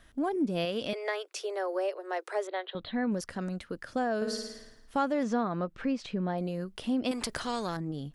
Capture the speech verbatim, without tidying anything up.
One day in nineteen oh eight, when my presidential term was coming to a close, Father Zom, a priest whom I knew, came in to call on me.